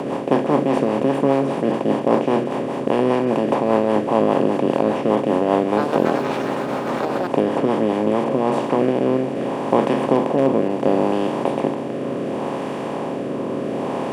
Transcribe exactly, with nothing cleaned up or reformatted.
There could be some difference with the budget and the color color in the actual development. There could be new plots coming in or difficult problems that need to